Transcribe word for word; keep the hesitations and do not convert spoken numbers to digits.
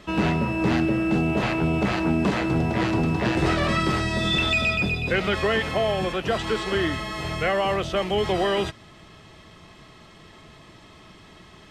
In the great hall of the Justice League, there are assembled the world's